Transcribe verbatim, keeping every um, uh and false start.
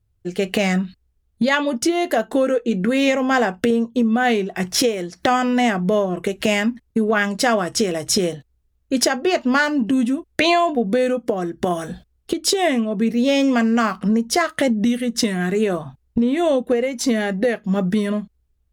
keken. Yamo tye ka kodo i dwiro ma lapiny i mail acel tonne aboro keken i wang cawa acel acel. I cabit man ducu piny obedo pol pol ki ceng obiro ryeny manok ni cakke diki ceng aryo ni yo kwede ceng adek ma bino.